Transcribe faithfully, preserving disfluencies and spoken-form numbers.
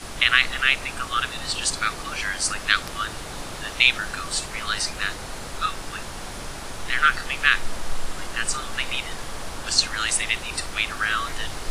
And I and I think a lot of it is just about closure. It's like that one, the neighbor ghost realizing that, oh, like, they're not coming back. Like, that's all they needed, was to realize they didn't need to wait around and